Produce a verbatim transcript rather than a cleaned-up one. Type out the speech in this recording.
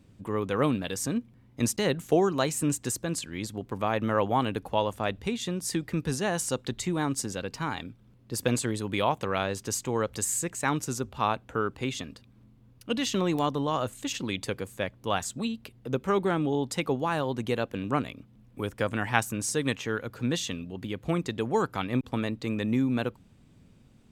grow their own medicine. Instead, four licensed dispensaries will provide marijuana to qualified patients who can possess up to two ounces at a time. Dispensaries will be authorized to store up to six ounces of pot per patient. Additionally, while the law officially took effect last week, the program will take a while to get up and running. With Governor Hassan's signature, a commission will be appointed to work on implementing the new medical